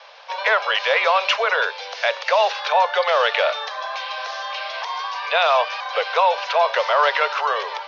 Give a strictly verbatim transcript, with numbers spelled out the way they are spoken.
Every day on Twitter at Golf Talk America. Now, the Golf Talk America crew.